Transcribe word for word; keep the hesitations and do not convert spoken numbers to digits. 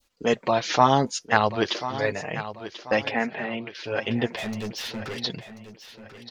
Led by France Albert Rene, they campaigned for independence from Britain.